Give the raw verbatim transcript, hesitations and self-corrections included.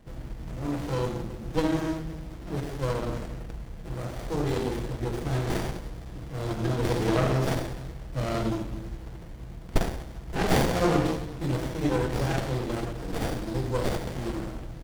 And so then if uh, about forty of your friends uh, know what we are. Um, I was in a theater exactly like